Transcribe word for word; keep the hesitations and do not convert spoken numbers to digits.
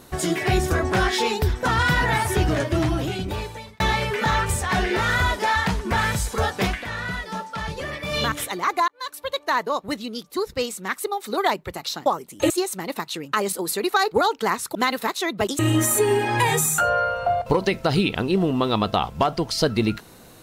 Toothpaste for brushing, para siguraduhin ay Max Alaga. Max Protektado pa yun eh. Max Alaga, Max Protektado with unique toothpaste maximum fluoride protection. Quality. A C S Manufacturing. I S O certified world-class manufactured by A C S. Protektahi ang imong mga mata batok sa dilik